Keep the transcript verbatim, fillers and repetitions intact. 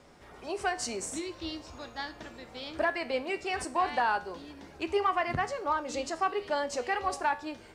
infantis. mil e quinhentos bordado para bebê. Para bebê, mil e quinhentos bordado. E tem uma variedade enorme, gente, é fabricante. Eu quero mostrar aqui